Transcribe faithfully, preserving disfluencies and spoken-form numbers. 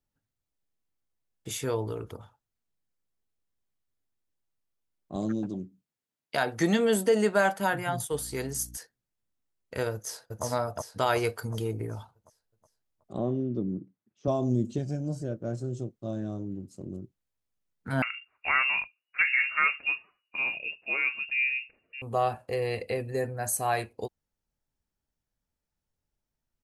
bir şey olurdu. Anladım. Ya günümüzde libertaryen sosyalist, evet, bana daha yakın geliyor. Anladım. Şu an mülkiyete nasıl yaklaştığını çok daha iyi anladım sanırım. Evet. Daha e, evlerine sahip ol-